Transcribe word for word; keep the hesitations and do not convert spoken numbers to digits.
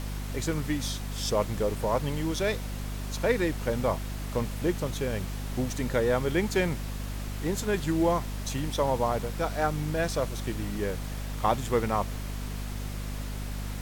Eksempelvis sådan gør du forretning i U S A, tre D printer, konflikthåndtering, boost din karriere med LinkedIn, internetjura, teamsamarbejde. Der er masser af forskellige uh, gratis webinarer.